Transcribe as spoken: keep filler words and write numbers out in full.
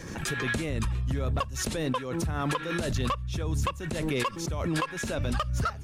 To begin, you're about to spend your time with a legend. Shows since a decade, starting with a seven. Stats